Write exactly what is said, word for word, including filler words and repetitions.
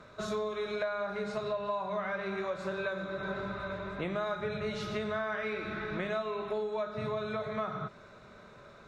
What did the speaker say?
رسول الله صلى الله عليه وسلم لما في الاجتماع من القوة واللحمة.